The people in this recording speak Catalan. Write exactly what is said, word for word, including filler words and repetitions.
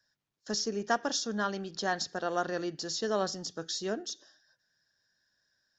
Facilitar personal i mitjans per a la realització de les inspeccions.